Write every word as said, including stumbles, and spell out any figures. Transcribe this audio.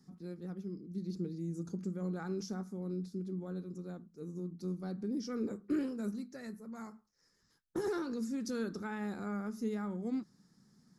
wie habe ich, wie ich mir diese Kryptowährung da anschaffe und mit dem Wallet und so, da, also so weit bin ich schon. Das, das liegt da jetzt aber gefühlte drei, äh, vier Jahre rum.